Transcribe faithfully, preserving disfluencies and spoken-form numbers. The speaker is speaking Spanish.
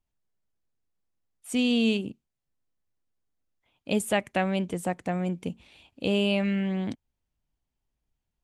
Sí, exactamente, exactamente. Em,